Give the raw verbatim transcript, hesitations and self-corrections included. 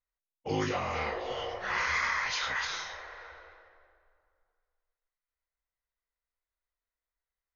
おや